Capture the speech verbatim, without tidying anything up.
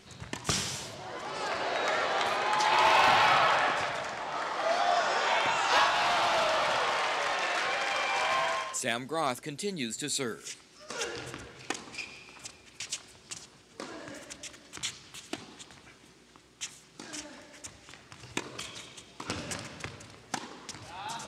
Sam Groth continues to serve.